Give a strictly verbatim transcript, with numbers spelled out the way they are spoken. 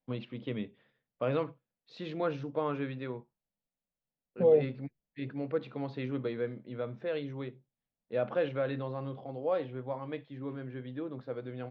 Comment expliquer, mais par exemple, si je- moi je joue pas à un jeu vidéo euh, Ouais. et que, et que mon pote il commence à y jouer, bah, il va, m- il va me faire y jouer. Et après, je vais aller dans un autre endroit et je vais voir un mec qui joue au même jeu vidéo, donc ça va devenir